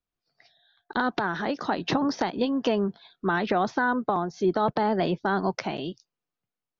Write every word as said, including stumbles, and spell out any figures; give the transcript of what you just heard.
亞爸喺葵涌石英徑買左三磅士多啤梨返屋企